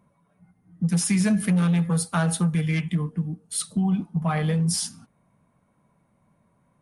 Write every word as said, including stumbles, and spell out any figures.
The season finale was also delayed due to school violence.